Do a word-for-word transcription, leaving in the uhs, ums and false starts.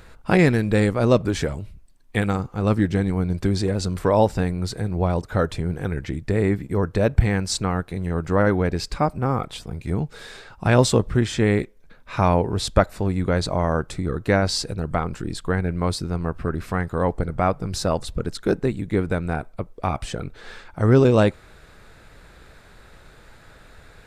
Hi, Anna and Dave. I love the show. Anna, I love your genuine enthusiasm for all things and wild cartoon energy. Dave, your deadpan snark and your dry wit is top-notch. Thank you. I also appreciate how respectful you guys are to your guests and their boundaries. Granted, most of them are pretty frank or open about themselves, but it's good that you give them that option. I really like